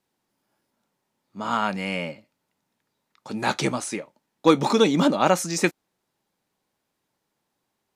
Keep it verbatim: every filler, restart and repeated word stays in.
まあね、これ泣けますよ。これ僕の今のあらすじ説